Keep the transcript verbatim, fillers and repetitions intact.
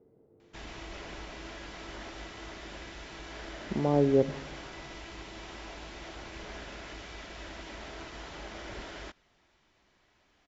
Майер.